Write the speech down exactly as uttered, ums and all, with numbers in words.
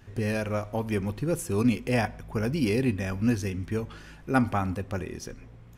per ovvie motivazioni, e quella di ieri ne è un esempio lampante e palese.